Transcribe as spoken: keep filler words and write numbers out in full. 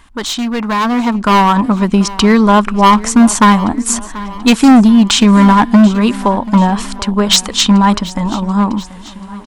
But she would rather have gone over these dear-loved walks in silence, if indeed she were not ungrateful enough to wish that she might have been alone.